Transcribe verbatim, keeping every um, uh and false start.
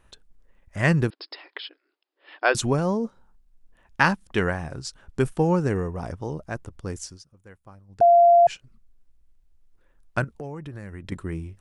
and of detection, as well after as before their arrival at the places of their final destination. An ordinary degree